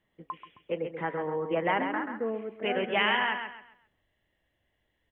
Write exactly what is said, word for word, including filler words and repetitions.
el estado de alarma, pero ya